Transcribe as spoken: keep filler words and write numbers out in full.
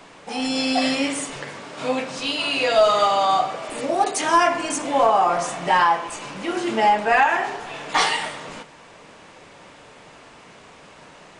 These... Oh, Gio! What are these words that you remember?